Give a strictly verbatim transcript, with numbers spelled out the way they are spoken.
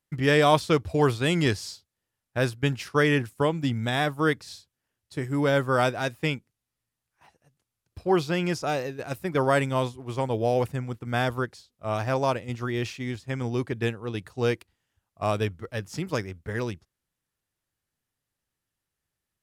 N B A also, Porzingis has been traded from the Mavericks to whoever. I, I think Porzingis, I, I think the writing was on the wall with him with the Mavericks. Uh, had a lot of injury issues. Him and Luka didn't really click. Uh, they It seems like they barely